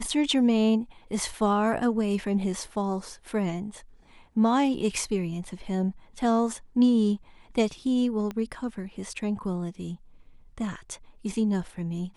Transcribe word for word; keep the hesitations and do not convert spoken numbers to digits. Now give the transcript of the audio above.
Mister Germain is far away from his false friends. My experience of him tells me that he will recover his tranquility. That is enough for me.